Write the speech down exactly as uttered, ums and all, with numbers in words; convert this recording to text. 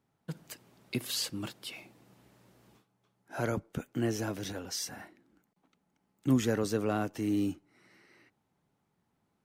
I v smrti. Hrob nezavřel se. Nůže rozevlátý